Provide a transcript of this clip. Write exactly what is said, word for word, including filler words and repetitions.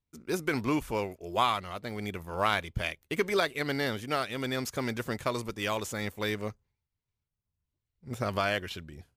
it's been blue for a while now. I think we need a variety pack. It could be like M and M's. You know how M and M's come in different colors, but they all the same flavor? That's how Viagra should be.